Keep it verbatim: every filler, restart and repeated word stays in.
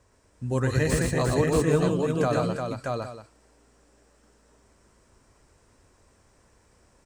Borges a bordo de un Itala.